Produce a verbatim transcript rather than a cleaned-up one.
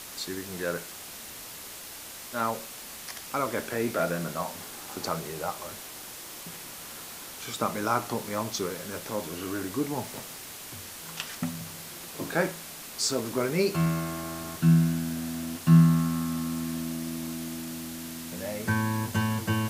See if we can get it. Now, I don't get paid by them or not for telling you that one. Just that my lad put me onto it and I thought it was a really good one. Okay, so we've got an E, an A,